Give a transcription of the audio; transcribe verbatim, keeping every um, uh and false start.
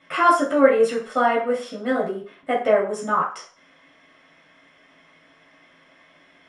Cao's authorities replied with humility that there was not.